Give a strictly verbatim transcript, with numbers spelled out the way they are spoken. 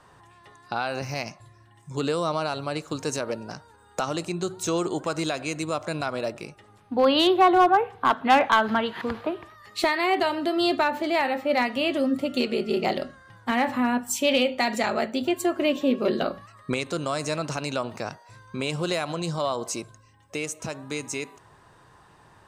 আর হ্যাঁ, ভুলেও আমার আলমারি খুলতে যাবেন না, তাহলে কিন্তু চোর উপাধি লাগিয়ে দিব আপনার নামের আগে। বইয়েই গেল আবার আপনার আলমারি খুলতে। সানায়া দমদমিয়ে পা ফেলে আরাফের আগে রুম থেকে বেরিয়ে গেল। আরাফ হাঁপ ছেড়ে তার যাওয়ার দিকে চোখ রেখেই বলল, মেয়ে তো নয় যেন ধানি লঙ্কা, মেয়ে হলে এমনই হওয়া উচিত, তেজ থাকবে, জেদ